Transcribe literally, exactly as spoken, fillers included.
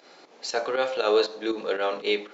Sakura flowers bloom around April.